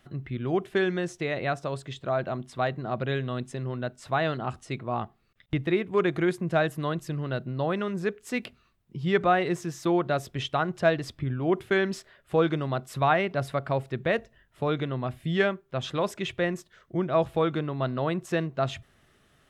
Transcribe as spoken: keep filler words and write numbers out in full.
ein Pilotfilm ist, der erst ausgestrahlt am zweiten April neunzehnhundertzweiundachtzig war. Gedreht wurde größtenteils neunzehnhundertneunundsiebzig. Hierbei ist es so, dass Bestandteil des Pilotfilms Folge Nummer zwei, das verkaufte Bett, Folge Nummer vier, das Schlossgespenst und auch Folge Nummer neunzehn, das